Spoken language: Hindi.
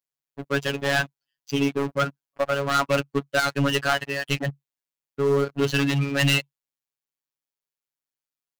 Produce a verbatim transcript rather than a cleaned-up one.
ऊपर चढ़ गया सीढ़ी के ऊपर और वहां पर कुत्ता आके मुझे काट गया। ठीक है, तो दूसरे दिन मैंने